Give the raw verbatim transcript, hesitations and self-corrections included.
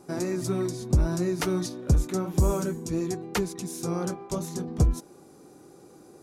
Наизусть, наизусть разговоры переписки, ссоры после поцелуя.